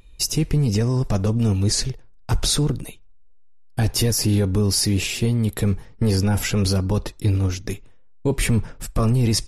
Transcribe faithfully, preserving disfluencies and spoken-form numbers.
степени делало подобную мысль абсурдной. Отец ее был священником, не знавшим забот и нужды. В общем, вполне респектабельным